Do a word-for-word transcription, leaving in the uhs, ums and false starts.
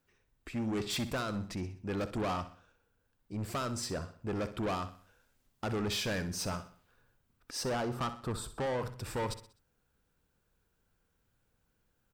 più eccitanti della tua infanzia, della tua adolescenza. Se hai fatto sport, forse